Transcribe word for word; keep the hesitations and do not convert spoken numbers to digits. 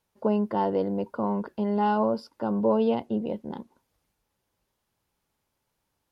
cuenca del Mekong en Laos, Camboya y Vietnam.